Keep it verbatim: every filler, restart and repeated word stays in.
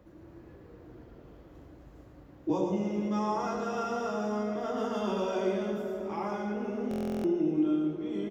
وهم على ما يفعلون